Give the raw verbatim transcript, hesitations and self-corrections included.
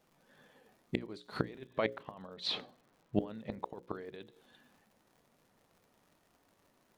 It was created by Commerce One Incorporated